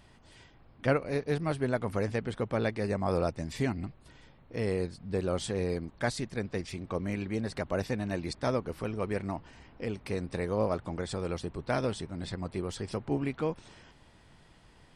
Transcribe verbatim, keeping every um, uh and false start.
Claro, es más bien la Conferencia Episcopal la que ha llamado la atención, ¿no? Eh, de los eh, casi treinta y cinco mil bienes que aparecen en el listado, que fue el gobierno el que entregó al Congreso de los Diputados y con ese motivo se hizo público,